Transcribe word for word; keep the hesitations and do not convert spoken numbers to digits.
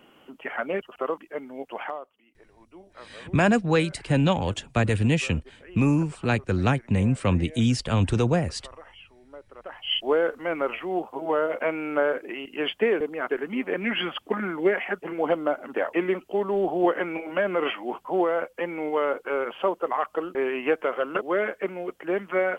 Man of weight cannot, by definition, move like the lightning from the east onto the west. وما نرجوه هو أن يجتهد جميع التلاميذ أن ينجز كل واحد المهمة نتاعو. اللي نقوله هو أنه ما نرجوه هو أنه صوت العقل يتغلب وأنه التلامذة